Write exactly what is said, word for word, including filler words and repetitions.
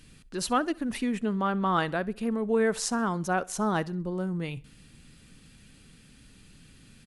Despite the confusion of my mind, I became aware of sounds outside and below me.